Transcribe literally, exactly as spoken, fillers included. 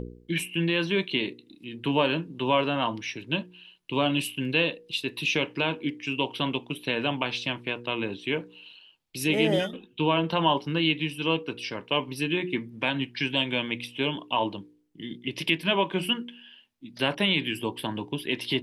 Üstünde yazıyor ki duvarın, duvardan almış ürünü. Duvarın üstünde işte tişörtler üç yüz doksan dokuz T L'den başlayan fiyatlarla yazıyor. Bize geliyor, Ee, duvarın tam altında yedi yüz liralık da tişört var. Bize diyor ki ben üç yüzden görmek istiyorum, aldım. Etiketine bakıyorsun zaten yedi yüz doksan dokuz. Etiket